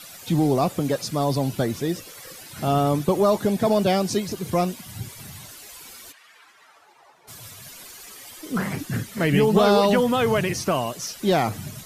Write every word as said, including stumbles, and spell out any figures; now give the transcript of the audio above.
you all up and get smiles on faces. Um, but welcome, come on down, seats at the front. Maybe. You'll know, well, you'll know when it starts. Yeah.